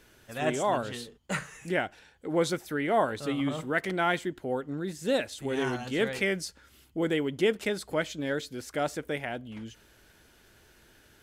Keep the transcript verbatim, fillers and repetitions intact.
And three that's R's. Yeah, it was a three R's. They uh-huh. used recognize, report, and resist, where yeah, they would give right. kids, where they would give kids questionnaires to discuss if they had used